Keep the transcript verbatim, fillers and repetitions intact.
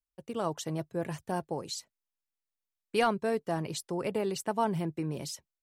tilauksen ja pyörähtää pois. Pian pöytään istuu edellistä vanhempi mies,